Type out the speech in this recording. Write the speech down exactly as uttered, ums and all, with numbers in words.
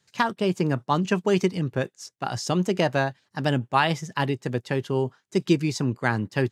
calculating a bunch of weighted inputs that are summed together, and then a bias is added to the total to give you some grand total.